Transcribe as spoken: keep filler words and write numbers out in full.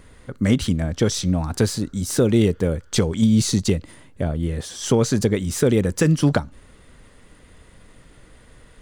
媒体呢就形容啊，这是以色列的九一一事件，也说是这个以色列的珍珠港。